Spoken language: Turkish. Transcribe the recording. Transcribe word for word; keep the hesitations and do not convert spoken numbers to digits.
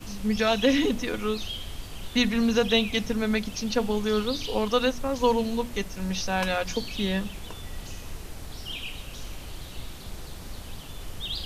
mücadele ediyoruz. Birbirimize denk getirmemek için çabalıyoruz. Orada resmen zorunluluk getirmişler ya. Çok iyi.